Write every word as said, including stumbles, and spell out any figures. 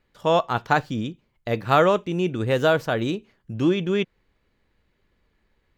আঠাশী এঘাৰ তিনি দুহেজাৰ চাৰি দুই দুই